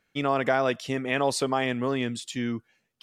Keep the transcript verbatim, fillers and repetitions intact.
on a guy like him and also Mayan Williams to